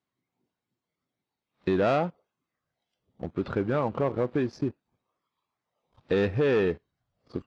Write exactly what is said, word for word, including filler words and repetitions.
Et là, on peut très bien encore grimper ici. Eh eh. Sauf